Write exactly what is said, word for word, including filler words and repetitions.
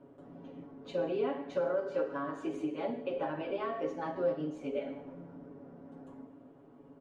Txoriak txorrotxioka hasi ziren eta abereak esnatu egin ziren.